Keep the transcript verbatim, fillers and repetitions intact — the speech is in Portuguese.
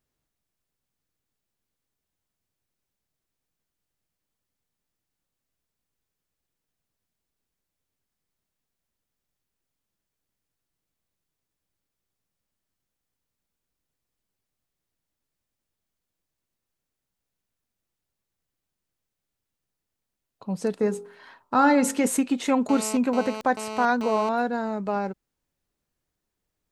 Com certeza. Ah, eu esqueci que tinha um cursinho que eu vou ter que participar agora, Bárbara.